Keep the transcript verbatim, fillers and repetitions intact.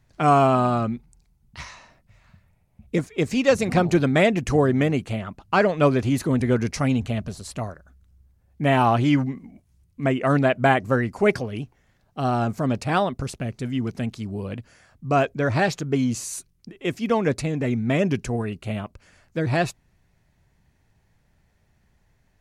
Um, if if he doesn't come to the mandatory minicamp, I don't know that he's going to go to training camp as a starter. Now, he may earn that back very quickly. Uh, from a talent perspective, you would think he would. But there has to be, if you don't attend a mandatory camp, there has